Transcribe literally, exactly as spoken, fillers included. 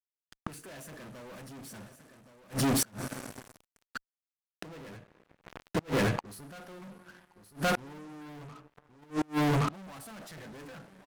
कुछ तो ऐसा करता है वो अजीब सा अजीब सा कोसुदा तो कोसुदा वो मौसम अच्छा कर देता